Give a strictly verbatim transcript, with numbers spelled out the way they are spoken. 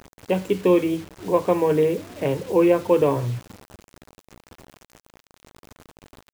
yakitori, guacamole, and oyakodon.